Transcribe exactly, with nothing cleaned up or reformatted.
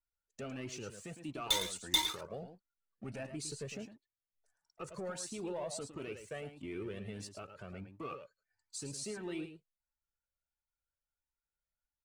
donation of fifty dollars for your trouble. Would that be sufficient? Of course, he will also put a thank you in his upcoming book. Sincerely,